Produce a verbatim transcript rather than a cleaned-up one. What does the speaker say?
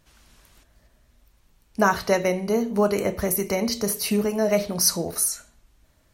Nach der Wende wurde er Präsident des Thüringer Rechnungshofs.